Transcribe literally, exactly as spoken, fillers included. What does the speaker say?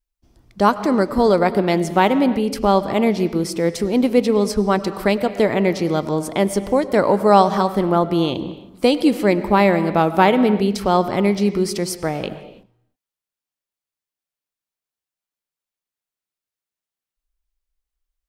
Doctor Mercola recommends Vitamin B twelve Energy Booster to individuals who want to crank up their energy levels and support their overall health and well-being. Thank you for inquiring about Vitamin B twelve Energy Booster Spray.